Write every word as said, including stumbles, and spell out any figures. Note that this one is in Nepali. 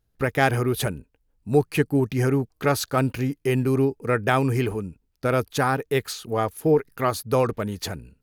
प्रकारहरू छन्, मुख्य कोटीहरू क्रस कन्ट्री, एन्डुरो र डाउनहिल हुन्, तर चार एक्स वा फोर क्रस दौड पनि छन्।